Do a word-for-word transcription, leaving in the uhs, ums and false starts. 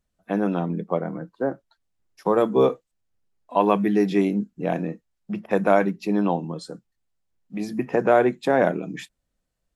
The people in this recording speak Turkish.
en önemli parametre. Çorabı alabileceğin, yani bir tedarikçinin olması. Biz bir tedarikçi ayarlamıştık.